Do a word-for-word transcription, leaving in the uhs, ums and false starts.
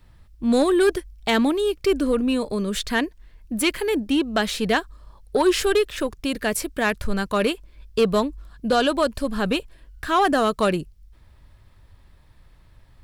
মৌলুদ এমনই একটি ধর্মীয় অনুষ্ঠান যেখানে দ্বীপবাসীরা ঐশ্বরিক শক্তির কাছে প্রার্থনা করে এবং দলবদ্ধভাবে খাওয়া দাওয়া করে।